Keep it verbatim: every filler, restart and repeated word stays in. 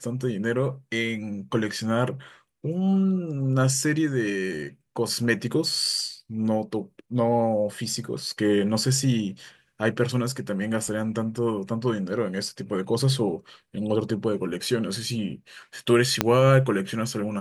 tanto dinero en coleccionar una serie de cosméticos no, to- no físicos, que no sé si hay personas que también gastarían tanto, tanto dinero en este tipo de cosas o en otro tipo de colección. No sé si, si tú eres igual, coleccionas alguna